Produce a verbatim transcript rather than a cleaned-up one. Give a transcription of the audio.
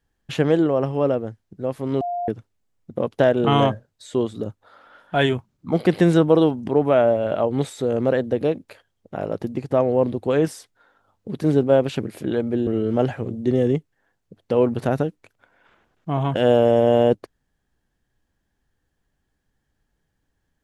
بشاميل ولا هو لبن اللي هو في النص كده، اللي هو بتاع اه. ال- الصوص ده. ايوه. ممكن تنزل برضو بربع او نص مرقة دجاج على تديك طعم برضو كويس. وتنزل بقى يا باشا بالفل... بالملح والدنيا دي، التوابل بتاعتك. اها. أه...